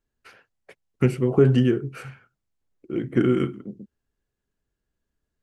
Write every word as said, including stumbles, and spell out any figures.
Je sais pas pourquoi je dis euh, euh, que